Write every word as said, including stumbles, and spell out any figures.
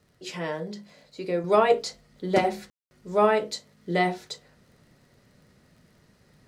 each hand. So you go right, left, right, left,